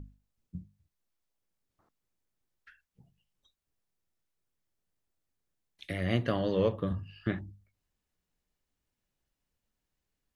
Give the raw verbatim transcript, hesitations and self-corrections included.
É, então, ô louco.